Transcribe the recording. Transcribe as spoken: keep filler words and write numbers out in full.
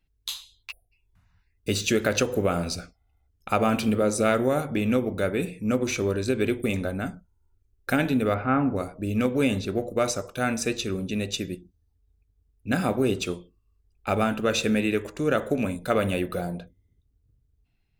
Ekicweka ky'okubanza, abantu nibazaarwa baine obugabe n'obushobozi ebirikwingana kandi nibahangwa baine obwengye bw'okubaasa kutaanisa ekirungi n'ekibi. N'ahabw'ekyo abantu bashemereire kutuura kumwe nk'Abanya-Uganda.